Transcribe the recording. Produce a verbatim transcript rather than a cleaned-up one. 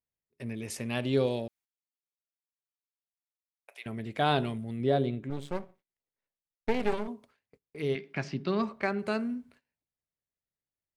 en el escenario latinoamericano, mundial incluso, pero eh, casi todos cantan